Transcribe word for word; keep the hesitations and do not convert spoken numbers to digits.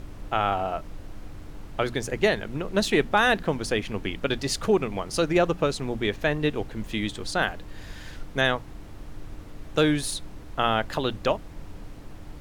uh, I was going to say, again, not necessarily a bad conversational beat, but a discordant one. So the other person will be offended or confused or sad. Now, those uh, coloured dots